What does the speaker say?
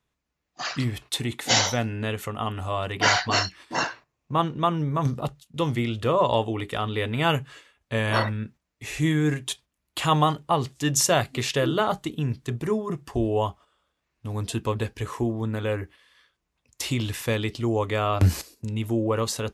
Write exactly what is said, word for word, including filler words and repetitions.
uttryck från vänner, från anhöriga, att man, man, man, man att de vill dö av olika anledningar. Um, hur kan man alltid säkerställa att det inte beror på någon typ av depression eller tillfälligt låga nivåer av